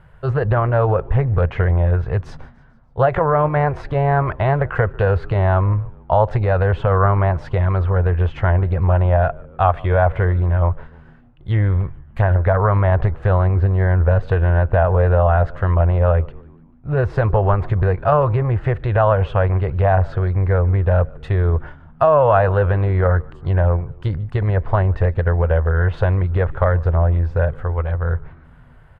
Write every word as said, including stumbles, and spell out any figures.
those that don't know what pig butchering is, it's like a romance scam and a crypto scam all together. So a romance scam is where they're just trying to get money off you after, you know, you kind of got romantic feelings and you're invested in it that way. They'll ask for money. Like the simple ones could be like, oh, give me fifty dollars so I can get gas so we can go meet up, to, oh, I live in New York, you know, g- give me a plane ticket or whatever, or send me gift cards and I'll use that for whatever.